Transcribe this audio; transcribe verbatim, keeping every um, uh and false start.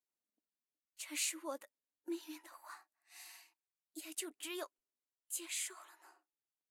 这是我的命运的话，也就只有接受了呢。